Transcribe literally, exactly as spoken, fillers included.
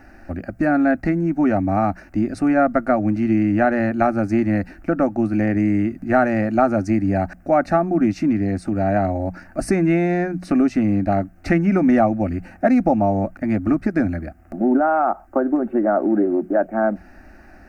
ဟုတ်တယ်အပြန်အလှန်ထိန်းညှိဖို့ရမှာဒီအစိုးရဘက်ကဝန်ကြီးတွေရတဲ့လစာဈေးတွေလွှတ်တော်ကိုယ်စားလှယ်တွေရတဲ့လစာဈေးတွေကကွာခြားမှုတွေရှိနေတယ်ဆိုတာရောအစင်ချင်းဆိုလို့ရှိရင်ဒါချိန်ကြီးလို့မရဘူးပေါ့လေအဲ့ဒီအပေါ်မှာရောငယ်ဘယ်လိုဖြစ်တင်လဲဗျမူလဖွဲ့စည်းပုံအခြေခံဥပဒေကိုပြဋ္ဌာန်း